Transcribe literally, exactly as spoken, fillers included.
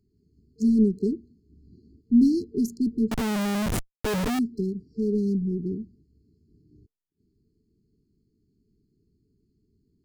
यानी कि मैं उसकी परफॉर्मेंस को देखकर हैरान हो गई।